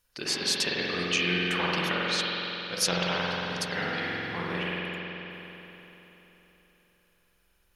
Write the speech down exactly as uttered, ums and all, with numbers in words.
This is typically June twenty-first, but sometimes it's earlier or later.